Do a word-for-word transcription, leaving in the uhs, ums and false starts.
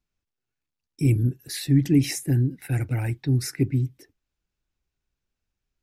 Im südlichsten Verbreitungsgebiet